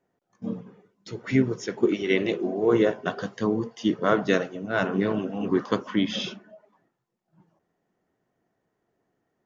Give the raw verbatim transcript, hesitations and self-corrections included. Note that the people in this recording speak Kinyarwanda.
Tukwibutse ko Irene Uwoya na Katauti babyaranye umwana umwe w'umuhungu witwa Krish.